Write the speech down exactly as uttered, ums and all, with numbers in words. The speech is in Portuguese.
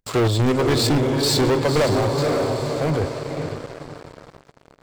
Florzinha, vou ver se, se eu vou para gravar. Vamos ver.